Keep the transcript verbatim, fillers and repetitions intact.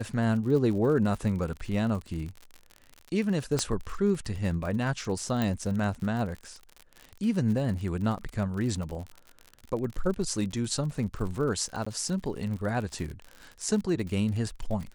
if man really were nothing but a piano key, even if this were proved to him by natural science and mathematics, even then he would not become reasonable, but would purposely do something perverse out of simple ingratitude, simply to gain his point.